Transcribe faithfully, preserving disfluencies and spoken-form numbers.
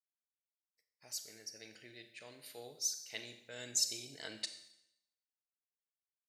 Past winners have included John Force, Kenny Bernstein, and